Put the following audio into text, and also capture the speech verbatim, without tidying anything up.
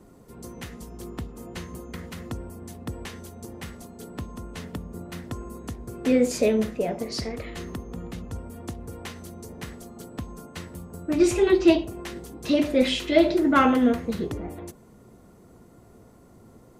Do the same with the other side. We're just gonna take, tape this straight to the bottom of the heat bed.